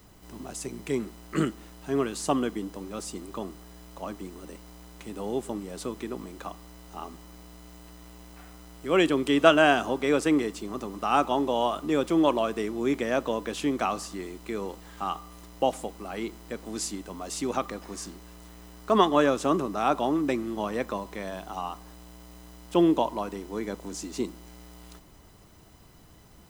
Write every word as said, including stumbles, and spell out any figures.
同埋聖經喺我哋心裏邊動咗善工，改變我哋。祈禱奉耶穌基督名求，啊！如果你仲記得呢，好幾個星期前我同大家講過呢個中國內地會嘅一個嘅宣教士叫啊薄福禮嘅故事同埋蕭克嘅故事。今日我又想同大家講另外一個嘅啊中國內地會嘅故事先。